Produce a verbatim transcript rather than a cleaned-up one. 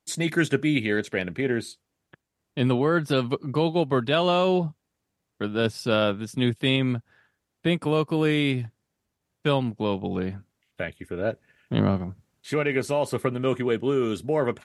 sneakers to be here. It's Brandon Peters. In the words of Gogol Bordello, for this uh, this new theme, think locally, film globally. Thank you for that. You're welcome. Joining us also from the Milky Way Blues, more of a